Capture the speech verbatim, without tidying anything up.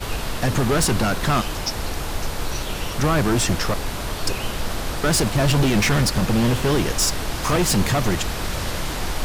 At Progressive dot com, drivers who trust Progressive Casualty Insurance Company and affiliates. Price and coverage